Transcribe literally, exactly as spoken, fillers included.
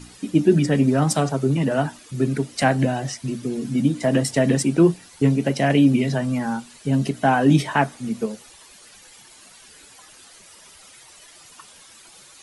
itu bisa dibilang salah satunya adalah bentuk cadas gitu. Jadi cadas-cadas itu yang kita cari biasanya, yang kita lihat gitu.